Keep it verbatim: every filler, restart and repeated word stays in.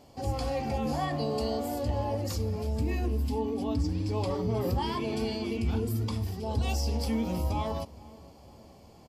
Ladder will start to beautiful once you're hurting. Ladder will be pacing the floor. Listen to the fire.